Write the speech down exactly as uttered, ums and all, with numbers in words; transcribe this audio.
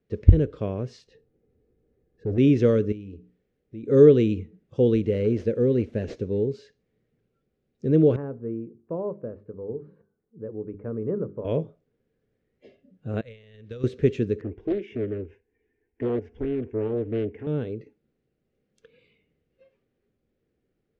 to Pentecost. So these are the, the early holy days, the early festivals. And then we'll have the fall festivals that will be coming in the fall. Uh, and those picture the completion of God's plan for all of mankind.